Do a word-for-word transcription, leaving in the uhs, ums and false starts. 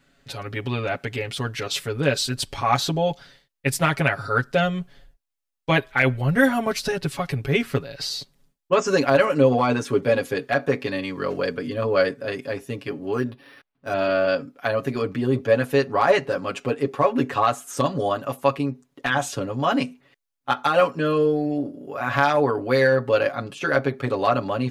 a ton of people to the Epic Game Store just for this. It's possible. It's not going to hurt them. But I wonder how much they had to fucking pay for this. Well, that's the thing. I don't know why this would benefit Epic in any real way, but you know who I, I, I think it would? Uh, I don't think it would really benefit Riot that much, but it probably costs someone a fucking ass ton of money. I, I don't know how or where, but I, I'm sure Epic paid a lot of money